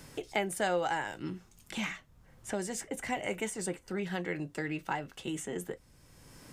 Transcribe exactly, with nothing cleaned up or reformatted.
And so, um, yeah. So it's just, it's kind of, I guess there's like three hundred thirty-five cases that